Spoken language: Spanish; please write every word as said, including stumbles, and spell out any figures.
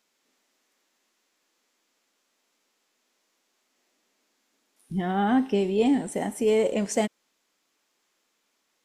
Ah, qué bien. O sea, sí, eh, o sea,